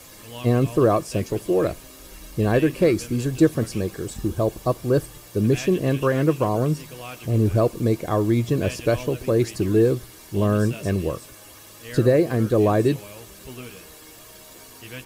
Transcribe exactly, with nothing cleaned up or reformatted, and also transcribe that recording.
and throughout Central Florida. In either case, these are difference makers who help uplift the mission and brand of Rollins and who help make our region a special place to live, learn, and work. Today, I'm delighted